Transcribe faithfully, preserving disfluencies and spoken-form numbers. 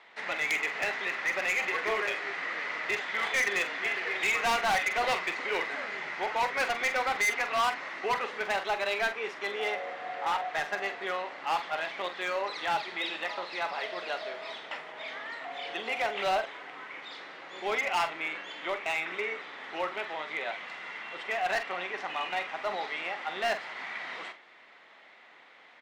बनेगी, defence list नहीं बनेगी, dispute disputed list. These are the articles of dispute. वो कोर्ट में सबमिट होगा, बेल के दौरान कोर्ट उसमें फैसला करेगा कि इसके लिए आप पैसे देते हो, आप अरेस्ट होते हो, या आपकी बेल रिजेक्ट होती है, आप हाई कोर्ट जाते हो। दिल्ली के अंदर कोई आदमी जो टाइमली कोर्ट में पहुंच गया, उसके अरेस्ट होने की संभावनाएं खत्म हो गई हैं, अनलेस